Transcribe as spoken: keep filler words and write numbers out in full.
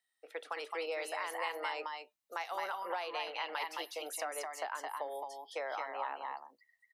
for twenty-three years, and then my my, my own, own writing, writing and my, and teaching, my teaching started, started to unfold, unfold here, here on the island. On the island.